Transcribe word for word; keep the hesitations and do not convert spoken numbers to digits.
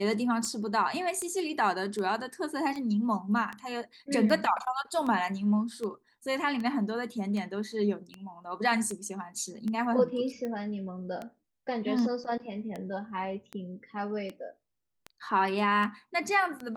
别的地方吃不到，因为西西里岛的主要的特色它是柠檬嘛，它有整个岛上都种满了柠檬树，嗯、所以它里面很多的甜点都是有柠檬的。我不知道你喜不喜欢吃，应该会很。我挺喜欢柠檬的，感觉酸酸甜甜的，嗯、还挺开胃的。好呀，那这样子